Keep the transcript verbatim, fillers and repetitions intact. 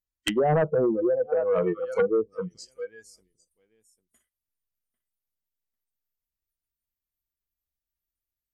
Y ya no tengo, ya no tengo la vida. Puedes, puedes.